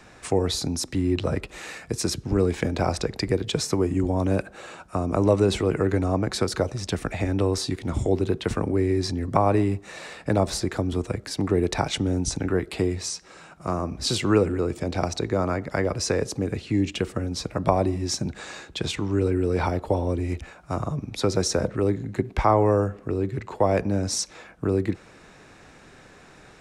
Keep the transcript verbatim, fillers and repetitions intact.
force and speed. Like, it's just really fantastic to get it just the way you want it. Um, I love that it's really ergonomic, so it's got these different handles, so you can hold it at different ways in your body, and obviously comes with like some great attachments and a great case. Um, it's just really, really fantastic gun. I, I got to say, it's made a huge difference in our bodies, and just really, really high quality. Um, so as I said, really good power, really good quietness, really good